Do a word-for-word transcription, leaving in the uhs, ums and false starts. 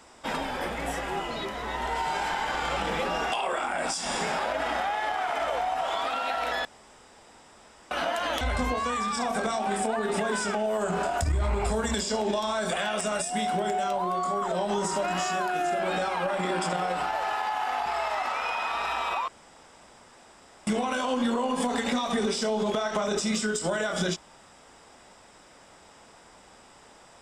All rise. Got a couple things to talk about before we play some more. We are recording the show live as I speak right now. We're recording all of this fucking shit that's going down right here tonight. If you want to own your own fucking copy of the show, go back by the t-shirts right after the show.